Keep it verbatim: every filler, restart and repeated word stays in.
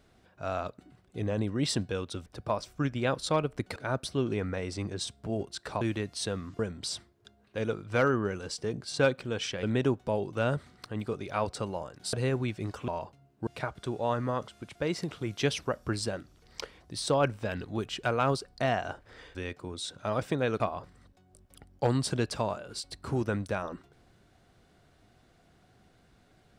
uh, in any recent builds of to pass through the outside of the car. Absolutely amazing as sports car included some rims. They look very realistic, circular shape, the middle bolt there, and you've got the outer lines. Here we've included our capital I marks, which basically just represent the side vent which allows air vehicles, and I think they look are onto the tyres to cool them down.